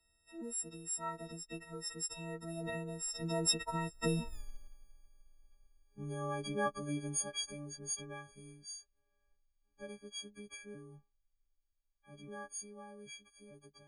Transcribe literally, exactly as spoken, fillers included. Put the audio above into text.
The city saw that his big host was terribly in earnest and answered quietly, "No, I do not believe in such things, Mister Matthews. But if it should be true, I do not see why we should fear the dead."